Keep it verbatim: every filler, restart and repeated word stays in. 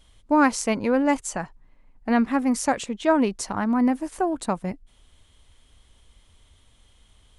Why, I sent you a letter, and I'm having such a jolly time I never thought of it.